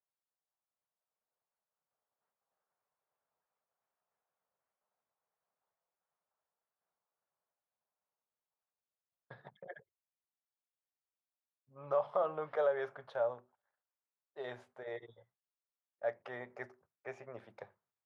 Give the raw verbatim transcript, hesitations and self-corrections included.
No, nunca la había escuchado. Este, ¿a qué qué qué significa?